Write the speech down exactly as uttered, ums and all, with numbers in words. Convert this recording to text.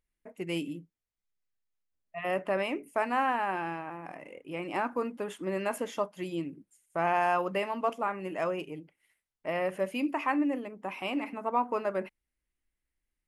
ابتدائي. آه، تمام. فانا يعني انا كنت مش من الناس الشاطرين، ف ودايما بطلع من الاوائل. آه، ففي امتحان من الامتحان احنا طبعا كنا